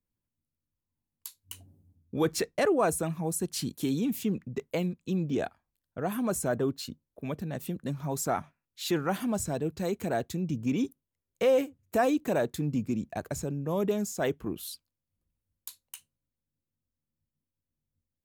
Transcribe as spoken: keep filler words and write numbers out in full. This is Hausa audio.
Wacce 'yar wasan Hausa ce ke yin fim da 'yan Indiya? Rahama Sadau ce, kuma tana fim ɗin Hausa. Shin Rahama Sadau ta yi karatun digiri? Eh, ta yi karatun digiri a ƙasar Northern Cyprus.